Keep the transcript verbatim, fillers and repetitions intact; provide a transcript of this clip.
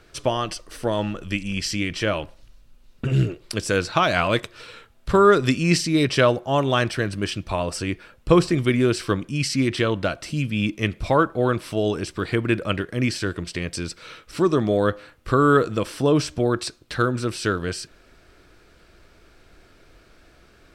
Response from the E C H L. It says, "Hi, Alec. Per the E C H L online transmission policy, posting videos from E C H L dot T V in part or in full is prohibited under any circumstances. Furthermore, per the Flow Sports Terms of Service,